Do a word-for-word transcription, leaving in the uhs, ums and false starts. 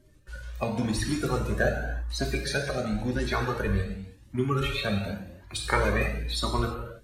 El domicili de l'entitat s'ha fixat a l'avinguda Jaume primer, número seixanta, escala B, segona.